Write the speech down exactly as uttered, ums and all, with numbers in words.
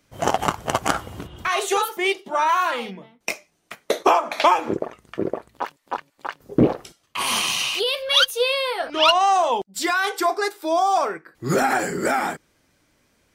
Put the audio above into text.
iShowSpeed Prime! Give me two! No! Giant chocolate fork!